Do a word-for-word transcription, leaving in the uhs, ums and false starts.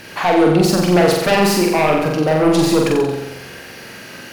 have your decentralized privacy org that leverages your tool.